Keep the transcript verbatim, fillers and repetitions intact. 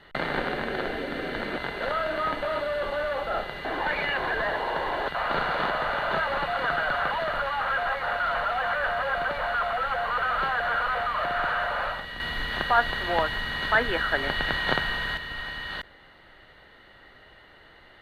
Посвод. Поехали.